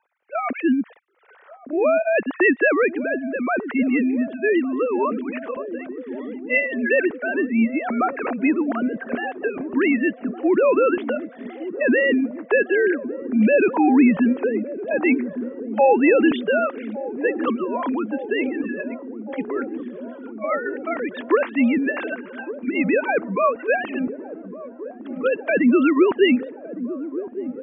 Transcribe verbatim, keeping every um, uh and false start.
Since I recommend that my opinion is very low on Wisconsin, and that it's not as easy, I'm not going to be the one that's going to have to raise it, support all the other stuff. And then that there are medical reasons, I, I think all the other stuff that comes along with this thing, and I think people are, are, are expressing in uh, maybe a hyperbolic fashion. But I think those are real things.